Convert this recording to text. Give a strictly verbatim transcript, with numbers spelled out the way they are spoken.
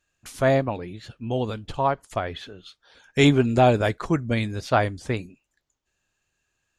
families more than typefaces, even though they could mean the same thing.